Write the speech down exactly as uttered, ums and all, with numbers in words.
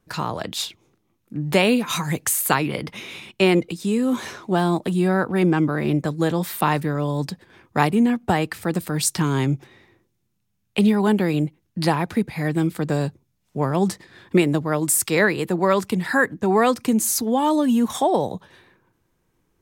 college. They are excited. And you, well, you're remembering the little five-year-old riding their bike for the first time. And you're wondering, did I prepare them for the world? I mean, the world's scary. The world can hurt. The world can swallow you whole.